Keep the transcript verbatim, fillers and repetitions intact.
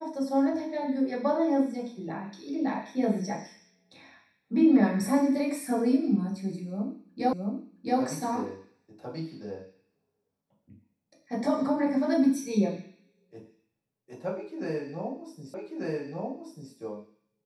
hafta sonra tekrar gö ya, bana yazacak illaki, illaki yazacak. Bilmiyorum, sence direkt salayım mı çocuğu? Yo Tabii ki yoksa de. E, tabii ki de. Ha, tam komple kafada bitireyim. E, e tabii ki de ne olmasını, tabii ki de ne olmasını istiyorum.